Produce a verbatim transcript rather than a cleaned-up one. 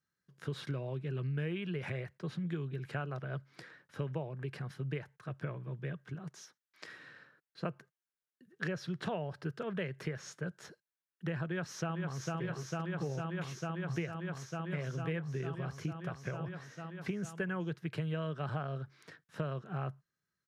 förslag eller möjligheter som Google kallar det för vad vi kan förbättra på vår webbplats. Så att resultatet av det testet, det hade jag sammanställt er webbyrå att titta på. Finns det något vi kan göra här för att